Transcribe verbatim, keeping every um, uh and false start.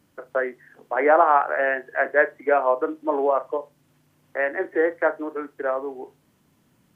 kartay waxyaalaha asaasiga ah oo dhan ma lagu arko M C H kaasna wuxuu jira adigu